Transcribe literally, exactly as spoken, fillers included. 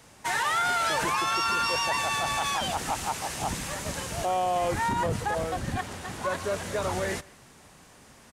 Oh, too much fun. That just gotta wait.